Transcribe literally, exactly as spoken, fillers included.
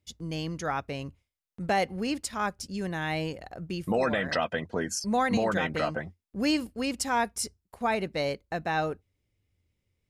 name dropping, but we've talked, you and I, before. More name dropping, please. More name More dropping. Name dropping. We've we've talked quite a bit about